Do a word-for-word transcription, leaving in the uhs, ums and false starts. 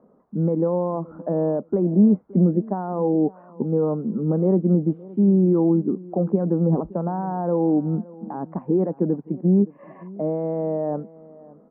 melhor uh, playlist musical, a minha maneira de me vestir, ou com quem eu devo me relacionar, ou a carreira que eu devo seguir. É,